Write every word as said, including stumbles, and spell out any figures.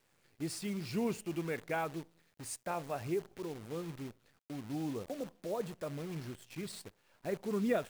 Esse injusto do mercado estava reprovando o Lula. Como pode tamanha injustiça? A economia